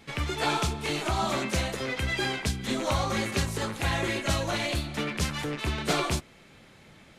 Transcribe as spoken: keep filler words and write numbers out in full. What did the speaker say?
Don Quixote, you always get so carried away. Don